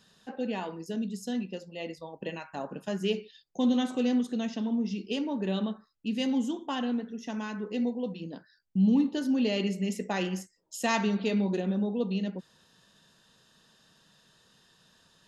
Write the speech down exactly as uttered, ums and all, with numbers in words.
no exame de sangue que as mulheres vão ao pré-natal para fazer, quando nós colhemos o que nós chamamos de hemograma e vemos um parâmetro chamado hemoglobina. Muitas mulheres nesse país sabem o que é hemograma e hemoglobina,